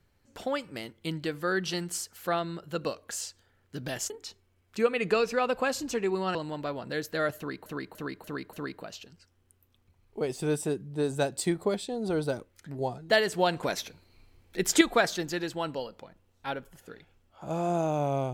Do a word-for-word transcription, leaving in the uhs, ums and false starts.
Appointment in Divergence from the books. The best. Do you want me to go through all the questions, or do we want them one by one? There's there are three, three, three, three, three questions. Wait, so this is, is that two questions, or is that one? That is one question. It's two questions. It is one bullet point out of the three. Uh